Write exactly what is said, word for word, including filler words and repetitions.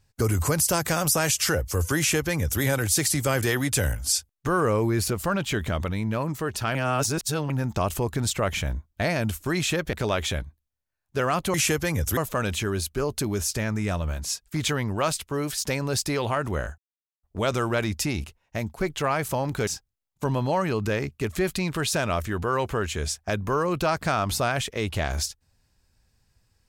Go to quince.com slash trip for free shipping and three sixty-five day returns. Burrow is a furniture company known for timeless and thoughtful construction and free shipping collection. Their outdoor shipping and three furniture is built to withstand the elements, featuring rust-proof stainless steel hardware, weather-ready teak, and quick-dry foam cushions. For Memorial Day, get fifteen percent off your Burrow purchase at burrow.com slash ACAST.